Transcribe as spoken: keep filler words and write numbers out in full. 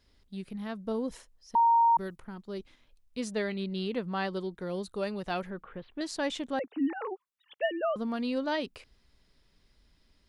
You can have both, said Bird promptly. Is there any need of my little girl's going without her Christmas, I should like to know? Spend all the money you like.